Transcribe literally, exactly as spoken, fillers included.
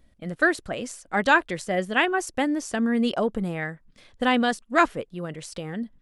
In the first place, our doctor says that I must spend the summer in the open air, that I must rough it, you understand.